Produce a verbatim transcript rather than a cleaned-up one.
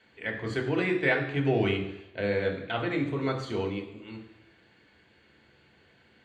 Ecco, se volete anche voi eh, avere informazioni